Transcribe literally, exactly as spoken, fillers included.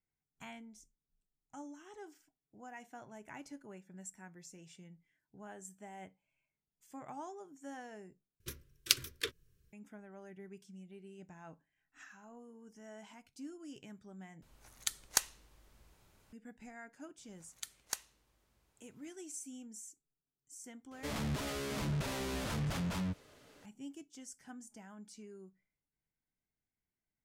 And a lot of what I felt like I took away from this conversation was that for all of the from the roller derby community about how the heck do we implement, we prepare our coaches, it really seems simpler. I think it just comes down to